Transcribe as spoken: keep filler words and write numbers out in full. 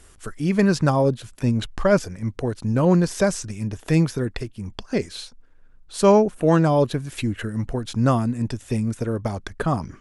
For even as knowledge of things present imports no necessity into things that are taking place, so foreknowledge of the future imports none into things that are about to come.